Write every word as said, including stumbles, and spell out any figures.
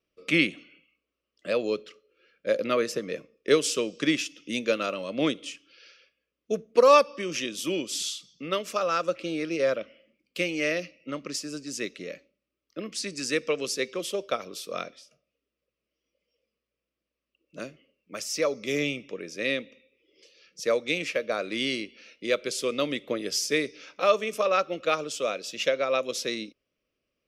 aqui é o outro. É, não, esse aí mesmo. Eu sou o Cristo e enganarão a muitos. O próprio Jesus não falava quem ele era. Quem é, não precisa dizer que é. Eu não preciso dizer para você que eu sou Carlos Soares. Né? Mas se alguém, por exemplo, se alguém chegar ali e a pessoa não me conhecer, ah, eu vim falar com Carlos Soares. Se chegar lá você